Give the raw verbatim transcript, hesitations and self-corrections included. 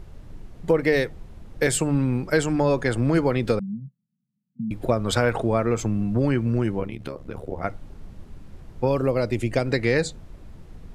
Porque es un, es un modo que es muy bonito de, y cuando sabes jugarlo es un muy, muy bonito de jugar. Por lo gratificante que es